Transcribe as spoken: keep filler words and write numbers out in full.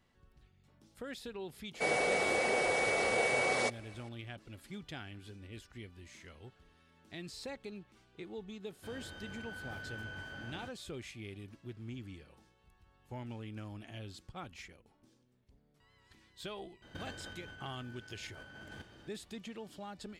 First, it'll feature a guest something that has only happened a few times in the history of this show. And second, it will be the first digital flotsam not associated with Mevio, formerly known as Podshow. So let's get on with the show. This digital flotsam